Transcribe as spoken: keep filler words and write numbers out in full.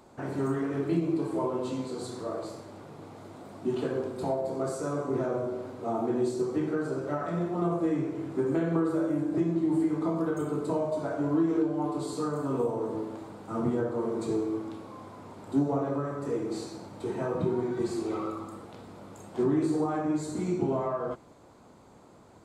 If you really mean to follow Jesus Christ, you can talk to myself. We have uh, Minister Vickers, or any one of the, the members that you think you feel comfortable to talk to, that you really want to serve the Lord. And we are going to do whatever it takes to help you with this work. The reason why these people are